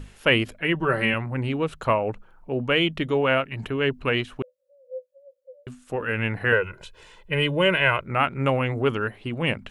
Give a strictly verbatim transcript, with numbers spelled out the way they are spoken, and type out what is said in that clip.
faith, Abraham, when he was called, obeyed to go out into a place for an inheritance. And he went out not knowing whither he went.